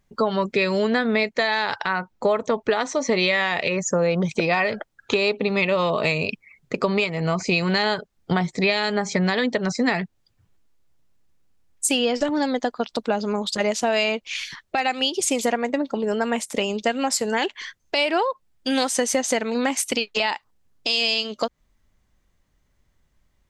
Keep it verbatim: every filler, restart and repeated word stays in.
Como que una meta a corto plazo sería eso, de investigar qué primero eh, te conviene, ¿no? Si una maestría nacional o internacional. Sí, esa es una meta a corto plazo. Me gustaría saber, para mí, sinceramente, me conviene una maestría internacional, pero no sé si hacer mi maestría en